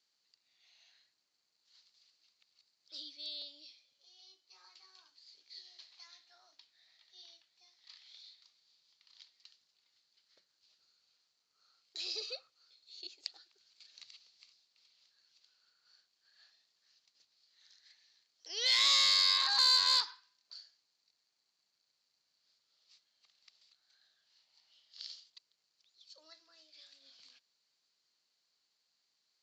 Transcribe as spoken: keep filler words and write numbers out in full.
Evie. He's on. He's on my